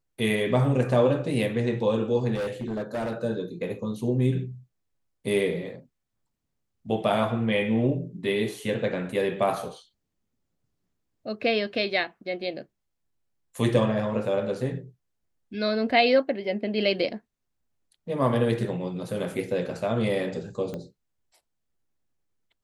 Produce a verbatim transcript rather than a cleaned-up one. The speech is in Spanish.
Eh, vas a un restaurante y en vez de poder vos elegir la carta de lo que querés consumir, eh, vos pagás un menú de cierta cantidad de pasos. Ok, ok, ya, ya entiendo. ¿Fuiste una vez a un restaurante así? No, nunca he ido, pero ya entendí la idea. Y más o menos viste como, no sé, una fiesta de casamiento, esas cosas.